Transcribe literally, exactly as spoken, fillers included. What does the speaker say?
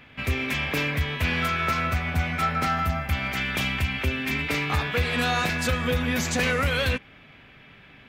I've been up to Villiers Terrace.